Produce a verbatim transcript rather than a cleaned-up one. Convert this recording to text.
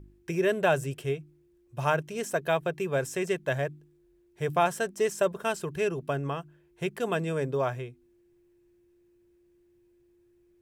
तीरंदाज़ी खे भारतीय सक़ाफ़ती वरिसे जे तहत हिफ़ाज़त जे सभ खां सुठे रूपनि मां हिकु मञियो वेंदो आहे।